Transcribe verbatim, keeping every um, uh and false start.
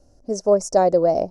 His voice died away.